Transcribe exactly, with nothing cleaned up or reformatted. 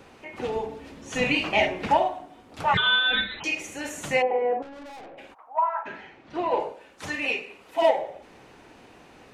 two, three, and four, five, six, seven, one, two, three, four.